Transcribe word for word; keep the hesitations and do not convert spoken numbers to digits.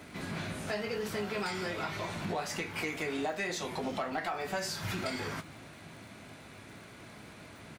Parece que te están quemando debajo. Buah, es que, que, que dilate eso, como para una cabeza es flipante.